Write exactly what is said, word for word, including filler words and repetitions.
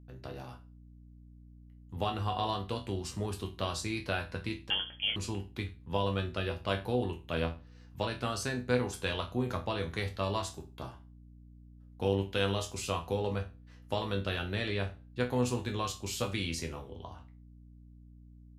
Vanha alan totuus muistuttaa siitä, että konsultti, valmentaja tai kouluttaja valitaan sen perusteella, kuinka paljon kehtaa laskuttaa. Kouluttajan laskussa on kolme, valmentajan neljä ja konsultin laskussa viisi nollaa.